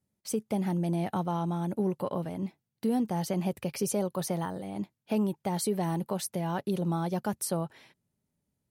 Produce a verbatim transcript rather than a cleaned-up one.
Sitten hän menee avaamaan ulko-oven, työntää sen hetkeksi selkoselälleen, hengittää syvään kosteaa ilmaa ja katsoo,